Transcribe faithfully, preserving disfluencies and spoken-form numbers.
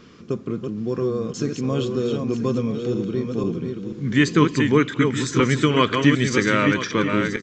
То пред отбора всеки може да, да бъдем по-добри и по-добри. Вие сте от отборите, които са сравнително активни сега вече, когато